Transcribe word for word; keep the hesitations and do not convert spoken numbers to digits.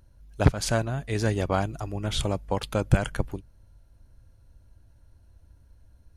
La façana és a llevant amb una sola porta d'arc apuntat.